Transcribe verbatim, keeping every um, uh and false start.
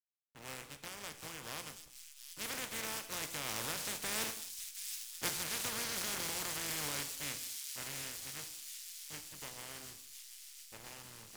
or a guy like Tony Robbins, even if you're not like a wrestling fan, this is just a really good motivating life speech. I mean, you just speak behind, behind